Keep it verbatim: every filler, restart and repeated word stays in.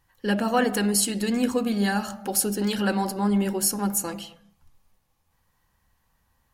La parole est à Monsieur Denys Robiliard, pour soutenir l'amendement numéro cent vingt-cinq.